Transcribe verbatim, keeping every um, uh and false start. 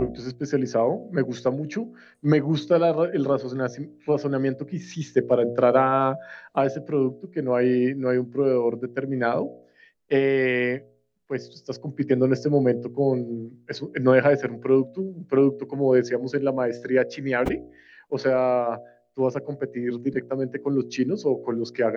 productos especializado, me gusta mucho, me gusta la, el razonamiento que hiciste para entrar a, a ese producto, que no hay, no hay un proveedor determinado. Eh, pues tú estás compitiendo en este momento con, eso no deja de ser un producto, un producto como decíamos en la maestría chineable, o sea, tú vas a competir directamente con los chinos o con los que hagan